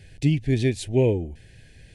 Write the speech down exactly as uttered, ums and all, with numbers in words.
deep is its woe.